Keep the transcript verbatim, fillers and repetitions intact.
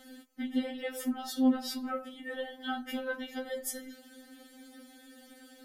Egli è una sola a sopravvivere anche alla decadenza di